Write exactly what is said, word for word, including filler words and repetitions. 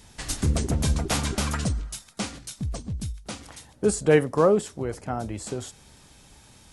This is David Gross with Condé Systems.